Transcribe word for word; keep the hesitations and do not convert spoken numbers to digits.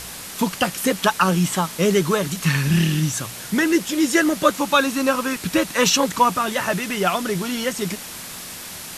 Faut que t'acceptes la harissa. Eh les gars, elle dit harissa. Même les Tunisiennes, mon pote, faut pas les énerver. Peut-être elles chantent quand elle parle ya habibi, ya omri, gouli, ya c'est...